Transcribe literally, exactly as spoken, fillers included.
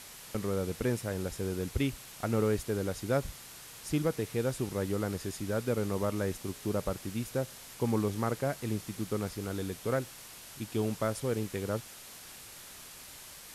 En rueda de prensa en la sede del P R I, al noroeste de la ciudad, Silva Tejeda subrayó la necesidad de renovar la estructura partidista como los marca el Instituto Nacional Electoral y que un paso era integrar